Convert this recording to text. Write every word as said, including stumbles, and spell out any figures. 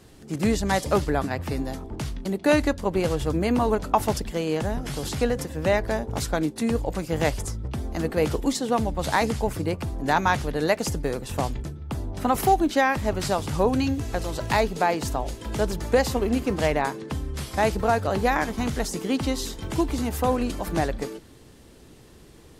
die duurzaamheid ook belangrijk vinden. In de keuken proberen we zo min mogelijk afval te creëren door schillen te verwerken als garnituur op een gerecht. En we kweken oesterzwam op ons eigen koffiedik en daar maken we de lekkerste burgers van. Vanaf volgend jaar hebben we zelfs honing uit onze eigen bijenstal. Dat is best wel uniek in Breda. Wij gebruiken al jaren geen plastic rietjes, koekjes in folie of melkcup.